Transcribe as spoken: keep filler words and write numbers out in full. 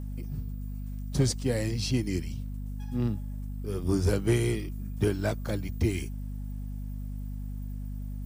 tout ce qui est ingénierie. Mm. Vous avez de la qualité